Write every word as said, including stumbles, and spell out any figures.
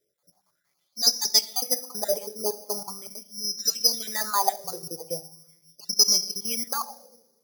Los efectos secundarios más comunes incluyen una mala coordinación, entumecimiento